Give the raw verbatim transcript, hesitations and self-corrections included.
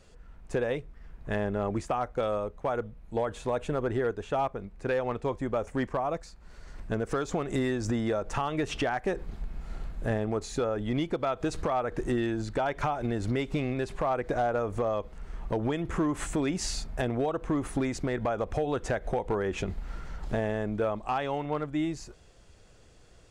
today, and uh, we stock uh, quite a large selection of it here at the shop. And today I want to talk to you about three products. And the first one is the uh, Tongass jacket. And what's uh, unique about this product is Guy Cotton is making this product out of uh, a windproof fleece and waterproof fleece made by the Polartec Corporation. And um, I own one of these.